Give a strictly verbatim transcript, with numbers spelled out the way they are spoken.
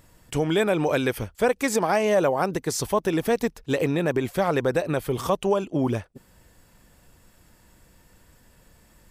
هم لنا المؤلفة. فركزي معايا لو عندك الصفات اللي فاتت، لأننا بالفعل بدأنا في الخطوة الأولى.